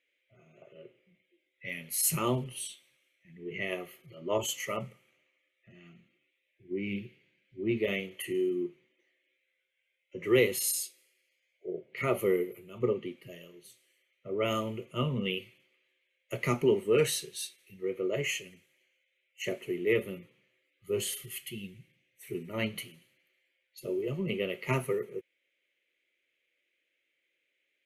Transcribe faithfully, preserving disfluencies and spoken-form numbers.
uh, and sounds, and we have the lost trump. Um, we we're going to address or cover a number of details around only a couple of verses in Revelation chapter eleven, verse fifteen through nineteen. So we're only going to cover